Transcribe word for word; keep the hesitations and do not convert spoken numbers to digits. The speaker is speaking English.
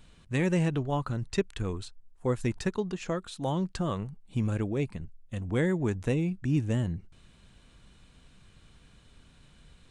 There they had to walk on tiptoes, for if they tickled the shark's long tongue, he might awaken, and where would they be then?